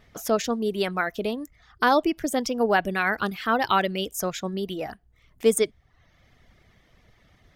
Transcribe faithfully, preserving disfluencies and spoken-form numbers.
Social media marketing, I'll be presenting a webinar on how to automate social media. Visit